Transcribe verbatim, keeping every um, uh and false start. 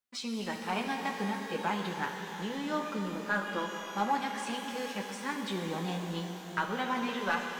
趣味が絶え難くなってバイルがニューヨークに向かうと、間もなくせんきゅうひゃくさんじゅうよねんにアブラマネルは